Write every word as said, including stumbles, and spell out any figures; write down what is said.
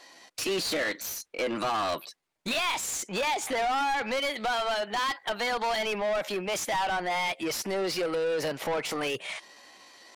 T-shirts involved. Yes, yes, there are. Minute, uh, not available anymore. If you missed out on that, you snooze, you lose, unfortunately.